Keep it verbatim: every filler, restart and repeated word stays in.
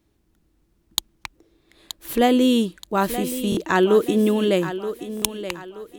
Fleli wa fifi alo inyule.